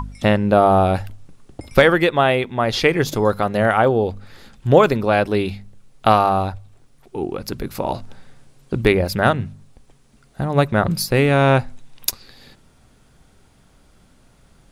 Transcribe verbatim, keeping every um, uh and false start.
And uh, if I ever get my, my shaders to work on there, I will more than gladly... Uh, oh, that's a big fall. It's a big-ass mountain. I don't like mountains. They, uh...